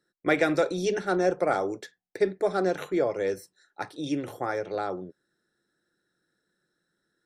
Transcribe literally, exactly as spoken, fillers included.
Mae ganddo un hanner brawd, pump o hanner chwiorydd ac un chwaer lawn.